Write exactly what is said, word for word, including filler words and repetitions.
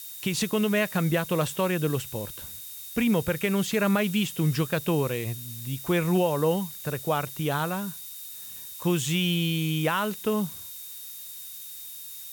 che secondo me ha cambiato la storia dello sport. Primo, perché non si era mai visto un giocatore di quel ruolo, tre quarti ala, così alto,